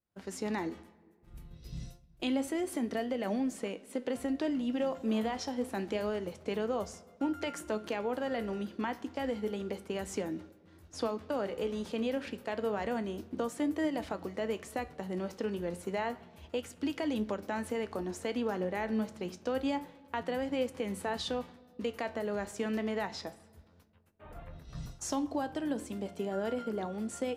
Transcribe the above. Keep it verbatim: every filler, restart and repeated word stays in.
profesional. En la sede central de la UNCE se presentó el libro Medallas de Santiago del Estero dos, un texto que aborda la numismática desde la investigación. Su autor, el ingeniero Ricardo Barone, docente de la Facultad de Exactas de nuestra universidad, explica la importancia de conocer y valorar nuestra historia a través de este ensayo de catalogación de medallas. Son cuatro los investigadores de la UNCE